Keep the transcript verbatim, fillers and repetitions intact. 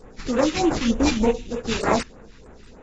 Students can simply book the class